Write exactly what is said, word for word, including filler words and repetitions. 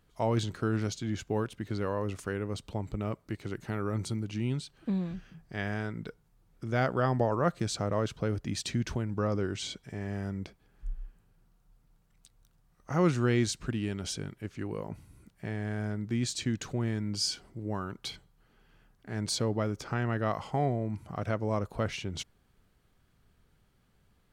always encouraged us to do sports because they were always afraid of us plumping up because it kind of runs in the genes. Mm-hmm. And that round ball ruckus, I'd always play with these two twin brothers, and I was raised pretty innocent, if you will, and these two twins weren't. And so by the time I got home, I'd have a lot of questions.